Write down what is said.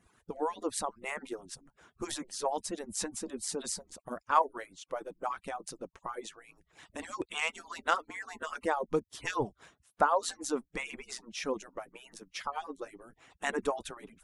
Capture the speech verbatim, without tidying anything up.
the world of somnambulism, whose exalted and sensitive citizens are outraged by the knockouts of the prize ring, and who annually not merely knock out, but kill thousands of babies and children by means of child labor and adulterated